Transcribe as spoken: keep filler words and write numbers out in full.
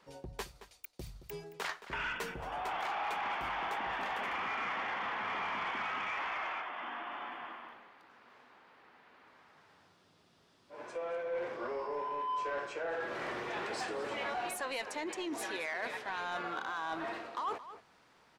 Check, check. So we have ten teams here from um, all